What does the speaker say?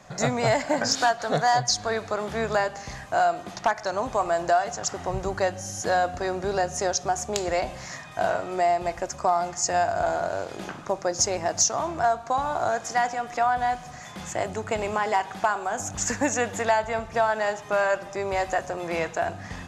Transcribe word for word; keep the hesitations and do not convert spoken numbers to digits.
Dy mijë e shtatëmbëdhjetë po ju përmbyllet, të paktën unë po mendoj, që ashtu po m'duket po ju mbyllet si është mas miri me këtë këngë që po pëlqehet shumë, po cilat janë planet, se dukeni ma larkë pamës, kështu që cilat janë planet për dy mijë e tetëmbëdhjetën.